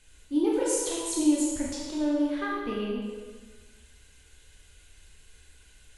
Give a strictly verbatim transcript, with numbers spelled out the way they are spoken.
You never strikes me as particularly happy.